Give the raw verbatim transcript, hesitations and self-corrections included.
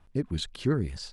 It was curious.